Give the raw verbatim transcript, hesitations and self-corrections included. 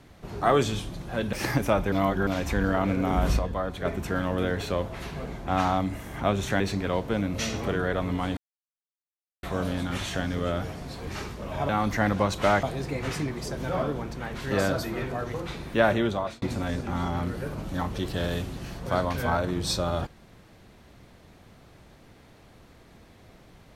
I was just head. I thought they were no good, and I turned around and uh, I saw Barb's got the turn over there. So um, I was just trying to get open and put it right on the money for me, and I was just trying to uh, down, trying to bust back. His game, he seemed to be setting up everyone tonight. Yeah, yeah, he was awesome tonight. Um, you know, P K, five on five. He was. Uh,